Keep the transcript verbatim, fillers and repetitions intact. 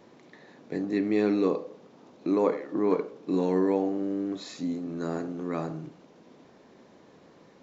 Bendemeer Lloyd Road Lorong Sinaran